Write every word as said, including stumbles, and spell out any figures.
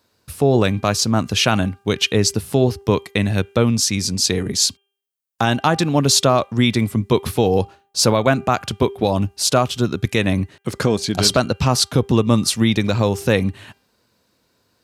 Falling by Samantha Shannon, which is the fourth book in her Bone Season series. And I didn't want to start reading from book four, so I went back to book one, started at the beginning. Of course you did. I spent the past couple of months reading the whole thing.